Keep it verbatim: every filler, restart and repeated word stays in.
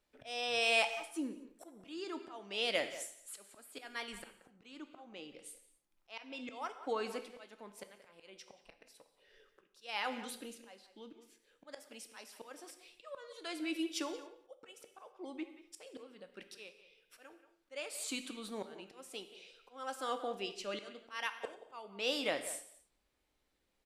É, assim, cobrir o Palmeiras, se eu fosse analisar, cobrir o Palmeiras é a melhor coisa que pode acontecer na carreira de qualquer pessoa. Porque é um dos principais clubes, uma das principais forças, e o ano de dois mil e vinte e um, o principal clube, sem dúvida, porque foram três títulos no ano. Então, assim, com relação ao convite, olhando para o Palmeiras,